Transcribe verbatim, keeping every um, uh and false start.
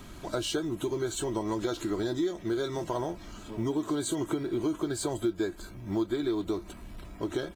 Hachem, nous te remercions dans le langage qui ne veut rien dire, mais réellement parlant, nous reconnaissons une reconnaissance de dette, modèle et odot. Ok?